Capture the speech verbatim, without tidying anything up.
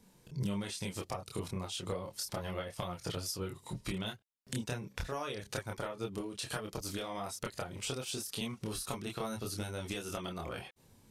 nieumyślnych wypadków naszego wspaniałego iPhone'a, który sobie kupimy. I ten projekt tak naprawdę był ciekawy pod wieloma aspektami. Przede wszystkim był skomplikowany pod względem wiedzy domenowej.